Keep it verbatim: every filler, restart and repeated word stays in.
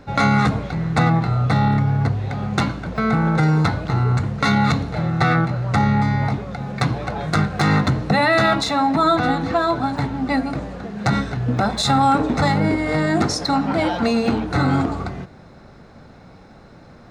And you're wondering how I knew about your plans to make me blue.